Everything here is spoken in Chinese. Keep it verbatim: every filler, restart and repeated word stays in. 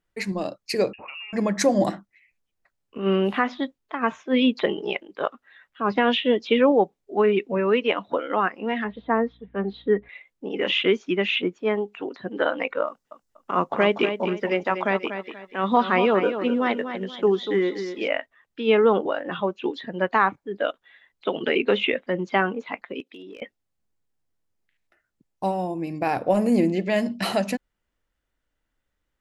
为什么这个这么重啊？嗯，它是大四一整年的，好像是，其实我我有我有一点混乱，因为它是三十分是你的实习的时间组成的那个呃 credit，我们这边叫 credit，然后还有的另外的分数是写毕业论文，然后组成的大四的总的一个学分，这样你才可以毕业。哦，明白。哇，那你们这边啊，真